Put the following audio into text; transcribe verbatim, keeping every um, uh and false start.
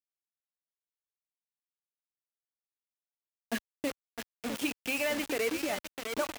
¿Qué, qué gran diferencia? No,